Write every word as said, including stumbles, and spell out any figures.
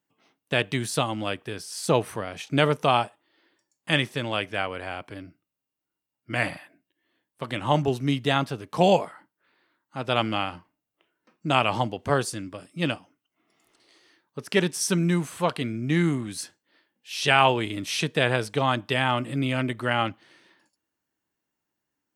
that do something like this. So fresh. Never thought anything like that would happen. Man, fucking humbles me down to the core. Not that I'm not, not a humble person, but, you know. Let's get into some new fucking news, shall we? And shit that has gone down in the underground.